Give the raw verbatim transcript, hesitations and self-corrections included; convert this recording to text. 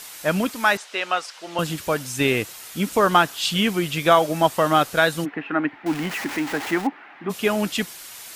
É muito mais temas, como a gente pode dizer, informativo e de alguma forma traz um questionamento político e pensativo do que um tipo